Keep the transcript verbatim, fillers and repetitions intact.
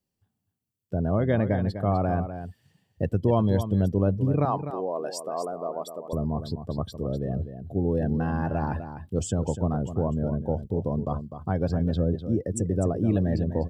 tänne oikeudenkäynniskaareen, että tuomioistuimen tulee viran puolesta alentaa vastapuolen maksettavaksi tulevien kulujen määrää, jos se on kokonaisuus huomioiden kohtuutonta. Aikaisemmin se oli, että se pitää olla ilmeisen kohtuutonta.